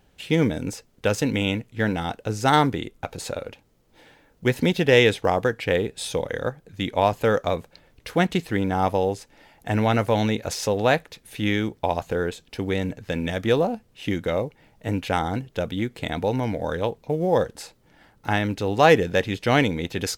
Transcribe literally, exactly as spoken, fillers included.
humans doesn't mean you're not a zombie episode. With me today is Robert J. Sawyer, the author of twenty-three novels and one of only a select few authors to win the Nebula, Hugo, and John W. Campbell Memorial Awards. I am delighted that he's joining me to discuss